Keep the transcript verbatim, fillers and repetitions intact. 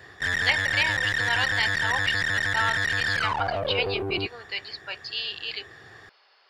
За это время международное сообщество стало свидетелем окончания периода деспотии или